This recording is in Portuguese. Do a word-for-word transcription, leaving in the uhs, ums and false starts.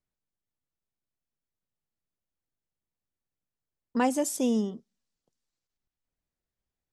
Mas assim,